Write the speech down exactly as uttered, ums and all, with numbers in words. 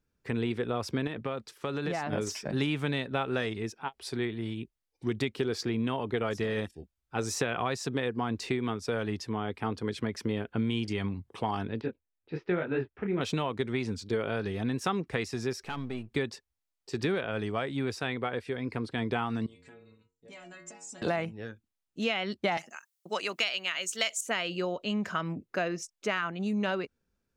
can leave it last minute. But for the listeners, yeah, leaving it that late is absolutely ridiculously not a good idea. As I said, I submitted mine two months early to my accountant, which makes me a, a medium client. It just, just do it. There's pretty much not a good reason to do it early. And in some cases, this can be good to do it early, right? You were saying about if your income's going down, then you can... Yeah, yeah no, definitely. Yeah. yeah, yeah. What you're getting at is, let's say your income goes down and you know it